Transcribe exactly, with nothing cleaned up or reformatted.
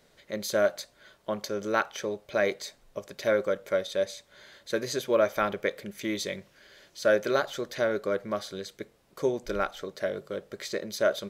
insert onto the lateral plate of the pterygoid process. So this is what I found a bit confusing. So the lateral pterygoid muscle is called the lateral pterygoid because it inserts on